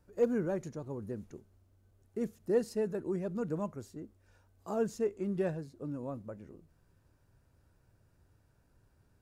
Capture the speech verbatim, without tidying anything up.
every right to talk about them too. If they say that we have no democracy, I'll say India has only one party rule.